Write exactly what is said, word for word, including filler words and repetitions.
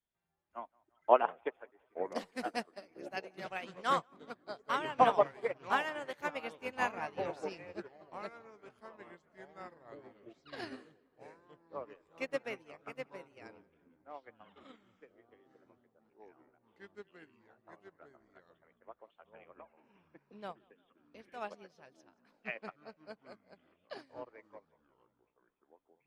No. Hola. Hola. Está niño por ahí. No. Ahora no. Ahora no, déjame que esté en la radio, sí. Ahora no, déjame que esté en la radio, sí. ¿Qué te pedían? ¿Qué te pedían? No, que no. ¿Qué te pedían? ¿Qué te pedían? ¿Se va con salsa? Digo, no. No, esto va sin salsa. Orden, orden.